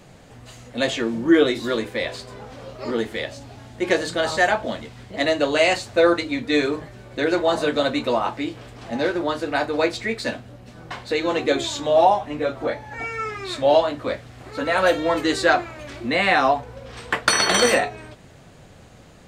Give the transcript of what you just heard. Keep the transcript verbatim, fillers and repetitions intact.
unless you're really, really fast, really fast, because it's going to set up on you. And then the last third that you do, they're the ones that are going to be gloppy, and they're the ones that are going to have the white streaks in them. So you want to go small and go quick, small and quick. So now I've warmed this up. Now, look at that.